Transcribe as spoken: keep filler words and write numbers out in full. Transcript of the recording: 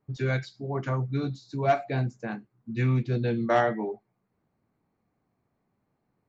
to export our goods to Afghanistan due to the embargo.